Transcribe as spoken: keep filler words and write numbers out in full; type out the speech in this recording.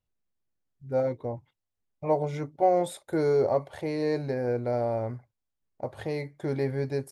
D'accord. Alors, je pense que après le- la, après que les vedettes